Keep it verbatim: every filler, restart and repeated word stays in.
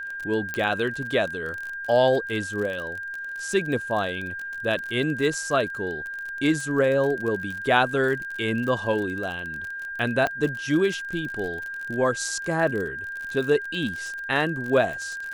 will gather together all Israel, signifying that in this cycle Israel will be gathered in the Holy Land, and that the Jewish people who are scattered to the east and west